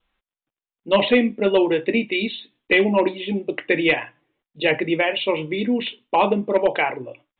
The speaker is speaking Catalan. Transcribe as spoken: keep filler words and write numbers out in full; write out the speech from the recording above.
No sempre la uretritis té un origen bacterià, ja que diversos virus poden provocar-la.